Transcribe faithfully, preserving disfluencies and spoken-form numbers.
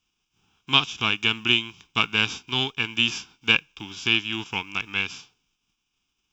Much like gambling, but there's no Andy's dad to save you from nightmares.